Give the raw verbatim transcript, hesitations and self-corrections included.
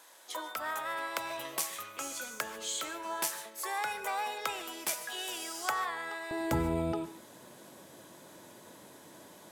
除外，遇见你是我最美丽的意外。